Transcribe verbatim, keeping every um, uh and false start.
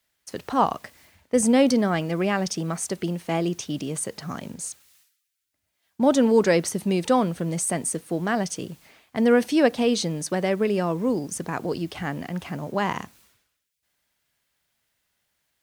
Oxford Park, there's no denying the reality must have been fairly tedious at times. Modern wardrobes have moved on from this sense of formality, and there are few occasions where there really are rules about what you can and cannot wear.